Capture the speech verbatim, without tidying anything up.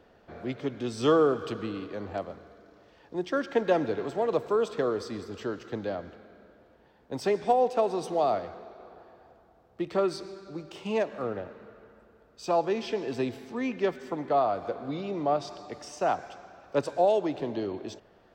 We could deserve to be in heaven. And the church condemned it. It was one of the first heresies the church condemned. And Saint Paul tells us why. Because we can't earn it. Salvation is a free gift from God that we must accept. That's all we can do. Is